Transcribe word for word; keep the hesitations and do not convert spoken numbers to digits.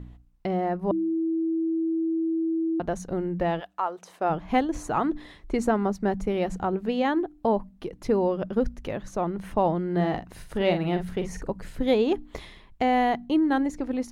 eh, vårdas under Allt för hälsan tillsammans med Therese Alvén och Tor Rutgersson från eh, föreningen Frisk och Fri. Eh, innan ni ska få lyssna